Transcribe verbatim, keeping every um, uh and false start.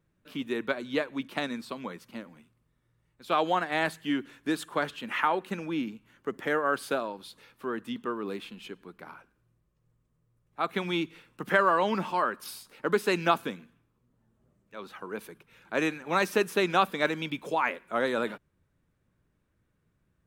he did, but yet we can in some ways, can't we? And so I want to ask you this question: how can we prepare ourselves for a deeper relationship with God? How can we prepare our own hearts? Everybody say nothing. That was horrific. I didn't, when I said say nothing, I didn't mean be quiet. All right, like,